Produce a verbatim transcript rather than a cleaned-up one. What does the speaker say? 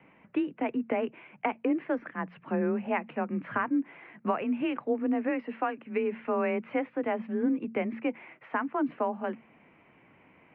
Fordi der i dag er indfødsretsprøve her klokken tretten, hvor en hel gruppe nervøse folk vil få testet deres viden i danske samfundsforhold.